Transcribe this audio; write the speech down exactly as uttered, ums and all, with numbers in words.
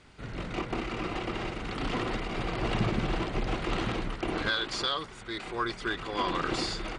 Headed south, be forty-three kilometers.